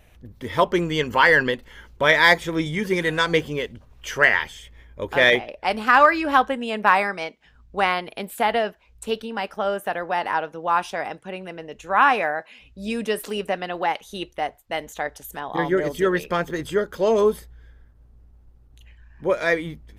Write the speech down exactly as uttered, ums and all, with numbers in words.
helping the environment by actually using it and not making it trash. Okay? Okay. And how are you helping the environment when instead of taking my clothes that are wet out of the washer and putting them in the dryer, you just leave them in a wet heap that then start to smell all mildewy? It's your responsibility. It's your clothes. What I